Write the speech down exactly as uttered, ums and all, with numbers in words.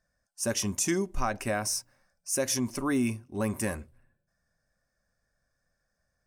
Section two, Podcasts. Section three, LinkedIn.